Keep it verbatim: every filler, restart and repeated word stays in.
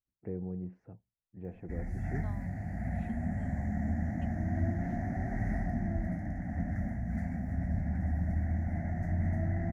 Premonição. Já chegou a assistir?